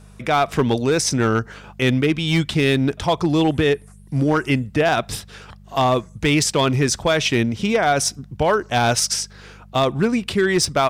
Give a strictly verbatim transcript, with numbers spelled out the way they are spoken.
got from a listener, and maybe you can talk a little bit more in depth uh, based on his question. He asks, Bart asks, uh, really curious about